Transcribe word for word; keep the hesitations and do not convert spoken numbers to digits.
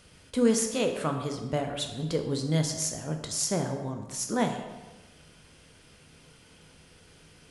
To escape from his embarrassment, it was necessary to sell one of the slaves.